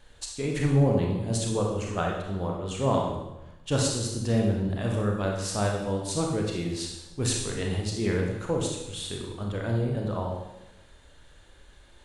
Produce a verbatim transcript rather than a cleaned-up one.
gave him warning as to what was right and what was wrong, just as the daemon ever by the side of old Socrates whispered in his ear the course to pursue under any and all